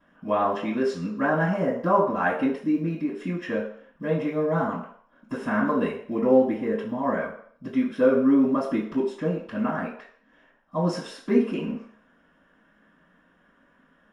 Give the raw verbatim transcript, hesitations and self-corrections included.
While she listened, ran ahead, dog-like, into the immediate future, ranging around. The family would all be here tomorrow. The Duke's own room must be put straight tonight. I was speaking